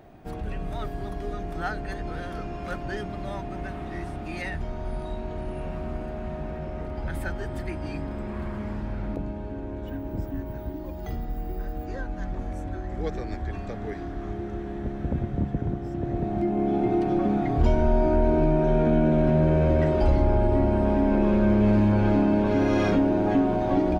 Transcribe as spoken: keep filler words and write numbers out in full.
При можно было воды много везде, а сады цвели. А где она, не знаю. Вот она перед тобой.